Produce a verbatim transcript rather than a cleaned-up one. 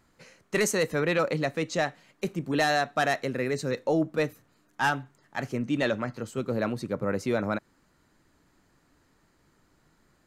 trece de febrero es la fecha estipulada para el regreso de Opeth a Argentina. Los maestros suecos de la música progresiva nos van a